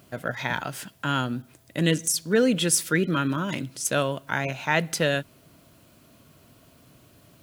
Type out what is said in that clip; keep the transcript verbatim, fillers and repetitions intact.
ever have. Um, and it's really just freed my mind. So I had to